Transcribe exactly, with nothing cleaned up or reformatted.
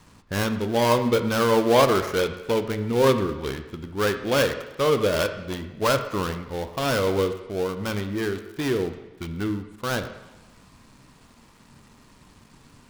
and the long but narrow watershed sloping northerly to the Great Lake, so that the westering Ohio was for many years sealed to New France.